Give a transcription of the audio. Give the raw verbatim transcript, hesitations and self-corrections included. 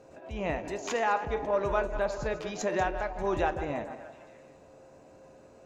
हैं, जिससे आपके फॉलोवर दस से बीस हजार तक हो जाते हैं।